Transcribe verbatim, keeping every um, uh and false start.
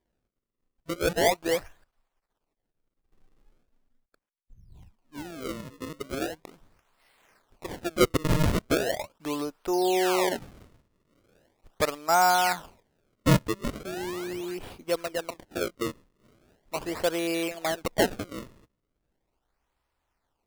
Dulu tuh pernah zaman-zaman masih sering main petak.